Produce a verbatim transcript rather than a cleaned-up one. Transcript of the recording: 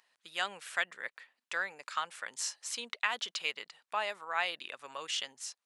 The young Frederick, during the conference, seemed agitated by a variety of emotions.